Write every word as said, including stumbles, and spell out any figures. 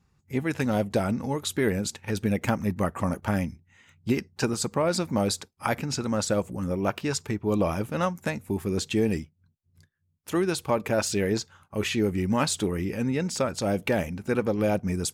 Everything I have done or experienced has been accompanied by chronic pain. Yet, to the surprise of most, I consider myself one of the luckiest people alive, and I'm thankful for this journey. Through this podcast series, I'll share with you my story and the insights I have gained that have allowed me this